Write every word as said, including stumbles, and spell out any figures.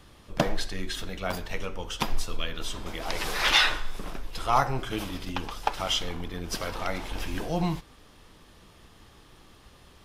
Banksticks für eine kleine Tacklebox und so weiter super geeignet. Tragen könnt ihr die Tasche mit den zwei Tragegriffen hier oben.